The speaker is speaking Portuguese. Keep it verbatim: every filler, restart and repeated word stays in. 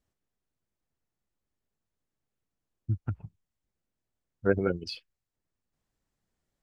Verdade.